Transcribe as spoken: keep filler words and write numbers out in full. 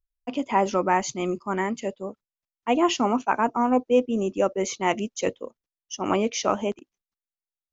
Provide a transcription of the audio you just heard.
که تجربهش نمی کنند چطور؟ اگر شما فقط آن را ببینید یا بشنوید چطور؟ شما یک شاهدید.